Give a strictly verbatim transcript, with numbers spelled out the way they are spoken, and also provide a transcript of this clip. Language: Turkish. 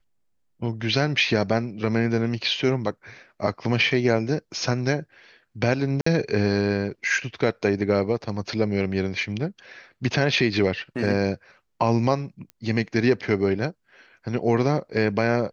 O güzelmiş ya. Ben ramen'i denemek istiyorum. Bak aklıma şey geldi. Sen de Berlin'de e, Stuttgart'taydı galiba. Tam hatırlamıyorum yerini şimdi. Bir tane şeyci var. Hı hı. E, Alman yemekleri yapıyor böyle. Hani orada e, bayağı